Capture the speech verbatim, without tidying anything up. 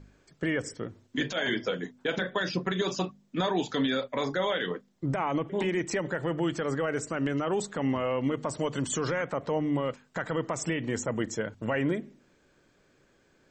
Приветствую. Витаю, Виталий. Я так понимаю, что придется на русском разговаривать. Да, но ну, перед тем, как вы будете разговаривать с нами на русском, мы посмотрим сюжет о том, каковы последние события войны.